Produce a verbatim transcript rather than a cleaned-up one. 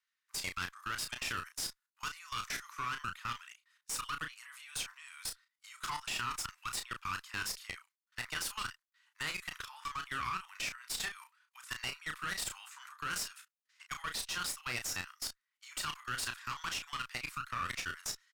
brought to you by Progressive Insurance. Whether you love true crime or comedy, celebrity interviews or news, you call the shots on what's in your podcast queue. And guess what? Now you can call them on your auto insurance too, with the Name Your Price tool from Progressive. It works just the way it sounds. You tell Progressive how much you want to pay for car insurance,